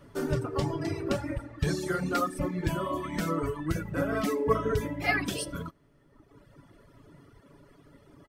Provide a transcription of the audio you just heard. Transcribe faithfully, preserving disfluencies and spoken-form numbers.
If you're not familiar with that word,